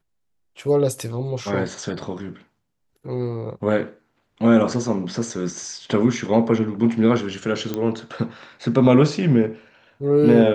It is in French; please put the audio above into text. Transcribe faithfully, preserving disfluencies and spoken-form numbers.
Tu vois, là, c'était vraiment Ouais, chaud. ça, ça va être horrible. Euh, Ouais. Ouais, alors ça, ça, me- ça, c'est- c'est- je t'avoue, je suis vraiment pas jaloux. Bon, tu me diras, j'ai j'ai fait la chaise roulante, c'est pas, c'est pas mal aussi, mais, mais, oui.